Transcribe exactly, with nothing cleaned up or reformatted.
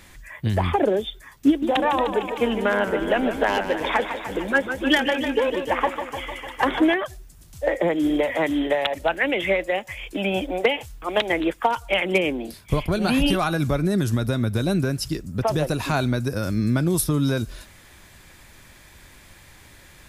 تحرش يبدأ راهو بالكلمة باللمسة بالحس بالمس إلى غير ذلك. حتى احنا البرنامج هذا اللي عملنا لقاء إعلامي. وقبل ما أحكيوا على البرنامج مدام مدالندا، أنت بطبيعة الحال ما نوصل